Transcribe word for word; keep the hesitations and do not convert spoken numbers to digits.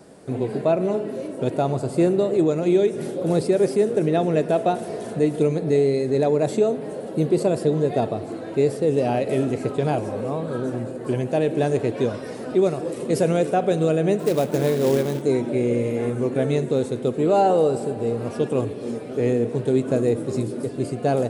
Tenemos que ocuparnos, lo estábamos haciendo y bueno, y hoy, como decía recién, terminamos la etapa de, de, de elaboración y empieza la segunda etapa, que es el, el de gestionarlo, ¿no? El implementar el plan de gestión. Y bueno, esa nueva etapa indudablemente va a tener obviamente que involucramiento del sector privado, de nosotros desde el punto de vista de explicitar la